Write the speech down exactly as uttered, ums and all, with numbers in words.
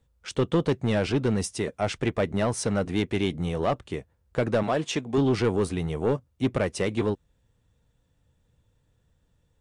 что тот от неожиданности аж приподнялся на две передние лапки, когда мальчик был уже возле него и протягивал